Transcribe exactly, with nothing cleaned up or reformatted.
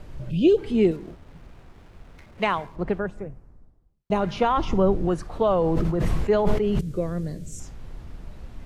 rebuke you. Now, look at verse three. Now Joshua was clothed with filthy garments,